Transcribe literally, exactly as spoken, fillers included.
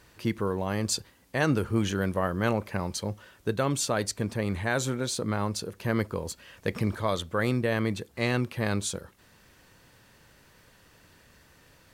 Keeper Alliance, and the Hoosier Environmental Council, the dump sites contain hazardous amounts of chemicals that can cause brain damage and cancer.